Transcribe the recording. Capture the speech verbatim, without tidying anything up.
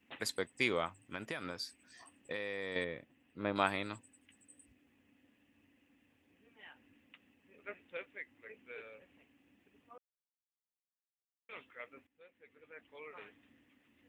perspectiva, ¿me entiendes? Eh, Me imagino. That's perfect. Like the oh crap, that's perfect. Look at that quality.